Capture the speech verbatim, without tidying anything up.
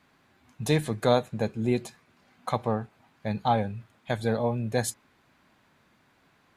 They forgot that lead, copper, and iron have their own destiny.